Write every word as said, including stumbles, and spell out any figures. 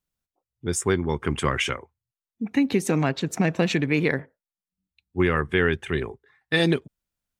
Miz Lynn, welcome to our show. Thank you so much. It's my pleasure to be here. We are very thrilled. And